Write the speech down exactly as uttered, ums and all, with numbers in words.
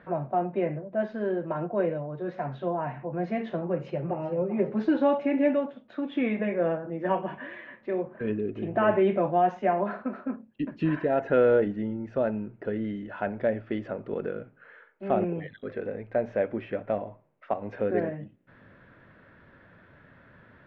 蛮方便的，但是蛮贵的。我就想说，哎，我们先存会钱吧，也不是说天天都出去那个，你知道吧？就对对对，挺大的一本花销。居居家车已经算可以涵盖非常多的范围了，嗯、我觉得暂时还不需要到房车这个。